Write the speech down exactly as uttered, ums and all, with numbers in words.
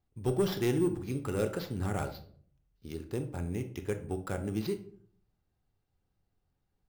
بہٕ گوٚس railway booking clerks ناراض ییٚلہِ تٔمۍ پننہِ ٹکٹ بُک کرنہٕ وِزِ